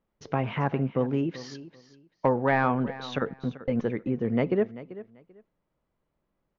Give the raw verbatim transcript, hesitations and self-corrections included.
by having beliefs around certain things that are either negative